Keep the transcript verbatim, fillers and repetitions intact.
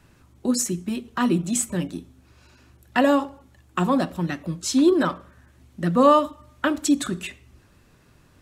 au C P à les distinguer. Alors, avant d'apprendre la comptine, d'abord, un petit truc.